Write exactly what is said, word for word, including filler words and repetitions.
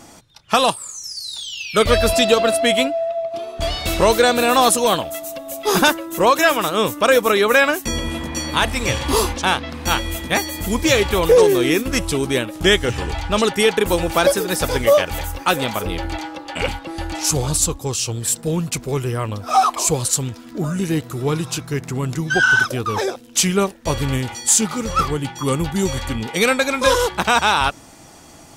Hello, doctor Christy Joban speaking. പ്രോഗ്രാമിനാണോ അസുഖമാണോ? പ്രോഗ്രാമാണോ? പറയൂ പറയൂ, എവിടെയാണ്? ആറ്റിങ്ങൽ. ആ ആ പുതിയ ഐറ്റം ഉണ്ടോന്നോ? എന്ത് ചോദ്യമാണ്? ദേ കേട്ടോളൂ, നമ്മൾ തിയേറ്ററിൽ പോകുമ്പോൾ പരസ്യത്തിന് ശബ്ദം കേൾക്കാറില്ല. അത് ഞാൻ പറഞ്ഞു തരാം. ശ്വാസകോശം സ്പോഞ്ച് പോലെയാണ്. ശ്വാസം ഉള്ളിലേക്ക് വലിച്ചു കയറ്റുവാൻ രൂപപ്പെടുത്തിയത്. ചിലർ അതിനെ സിഗരറ്റ് വലിക്കുവാൻ ഉപയോഗിക്കുന്നു. എങ്ങനെയുണ്ട് എങ്ങനെയുണ്ട്?